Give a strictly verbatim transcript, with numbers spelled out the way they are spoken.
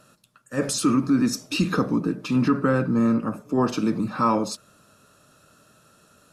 Absolutely despicable that gingerbread men are forced to live in houses.